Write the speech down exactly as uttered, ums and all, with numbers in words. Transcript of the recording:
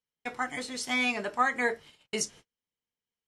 your partners are saying, and the partner is